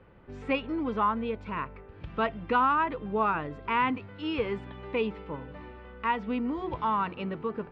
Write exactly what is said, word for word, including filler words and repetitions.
Satan was on the attack, but God was and is faithful. As we move on in the book of